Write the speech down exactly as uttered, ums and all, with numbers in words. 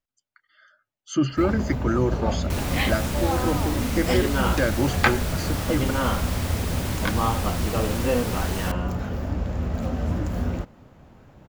Sus flores de color rosa, blanco o rojo emergen de agosto a septiembre. 혜빈아, 엄마 아빠 지갑 있는데 되는 거 아니야.